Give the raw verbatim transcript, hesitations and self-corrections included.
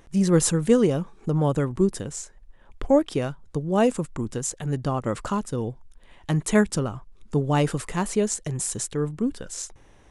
These were Servilia, the mother of Brutus, Porcia, the wife of Brutus and the daughter of Cato, and Tertulla, the wife of Cassius and sister of Brutus.